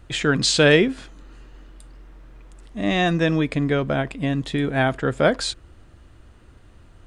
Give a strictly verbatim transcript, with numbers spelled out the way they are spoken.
Be sure and save. And then we can go back into After Effects.